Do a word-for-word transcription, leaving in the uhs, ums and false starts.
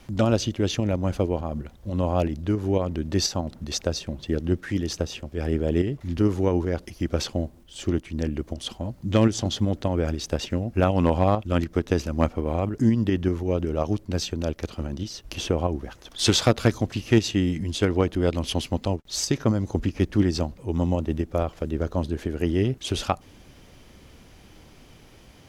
Dans la situation la moins favorable, on aura les deux voies de descente des stations, c'est-à-dire depuis les stations vers les vallées, deux voies ouvertes et qui passeront sous le tunnel de Ponceran. Dans le sens montant vers les stations, là on aura, dans l'hypothèse la moins favorable, une des deux voies de la route nationale quatre-vingt-dix qui sera ouverte. Ce sera très compliqué si une seule voie est ouverte dans le sens montant. C'est quand même compliqué tous les ans. Au moment des départs, enfin des vacances de février, ce sera